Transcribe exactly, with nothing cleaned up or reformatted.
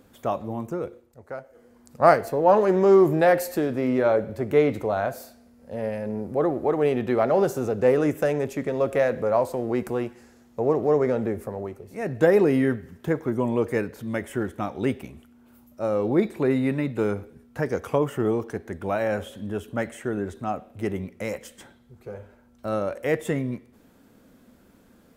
stop going through it. Okay. All right, so why don't we move next to the uh, to gauge glass, and what do, what do we need to do? I know this is a daily thing that you can look at, but also weekly. But what, what are we going to do from a weekly? Yeah, daily you're typically going to look at it to make sure it's not leaking. Uh, weekly you need to take a closer look at the glass and just make sure that it's not getting etched. Okay. Uh, etching